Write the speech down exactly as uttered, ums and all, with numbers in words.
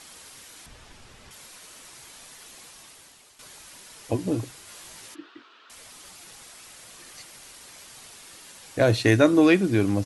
Ama ya şeyden dolayı da diyorum